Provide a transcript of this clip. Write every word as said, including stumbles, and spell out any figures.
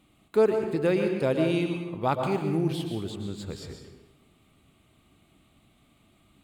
کٔر ابتدٲئی تعلیم واقیر نور سکولس منٛز حٲصِل۔